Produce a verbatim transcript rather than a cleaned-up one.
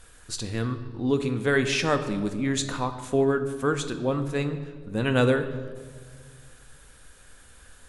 To him, looking very sharply with ears cocked forward, first at one thing, then another.